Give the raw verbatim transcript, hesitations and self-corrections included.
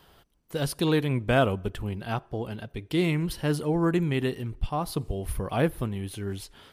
The escalating battle between Apple and Epic Games has already made it impossible for iPhone users